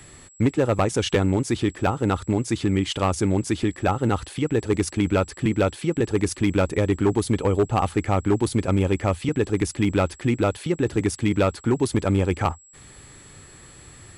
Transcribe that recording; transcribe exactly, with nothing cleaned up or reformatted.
Mittlerer weißer Stern Mondsichel klare Nacht Mondsichel Milchstraße Mondsichel klare Nacht vierblättriges Kleeblatt Kleeblatt vierblättriges Kleeblatt Erde Globus mit Europa Afrika Globus mit Amerika vierblättriges Kleeblatt Kleeblatt vierblättriges Kleeblatt Globus mit Amerika